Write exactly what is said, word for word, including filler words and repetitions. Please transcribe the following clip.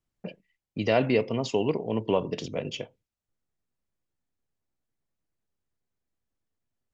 İdeal bir yapı nasıl olur onu bulabiliriz bence.